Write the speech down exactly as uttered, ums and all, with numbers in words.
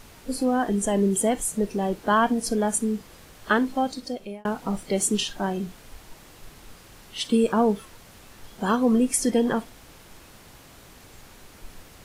Josua in seinem Selbstmitleid baden zu lassen, antwortete er auf dessen Schrei. »Steh auf! Warum liegst du denn auf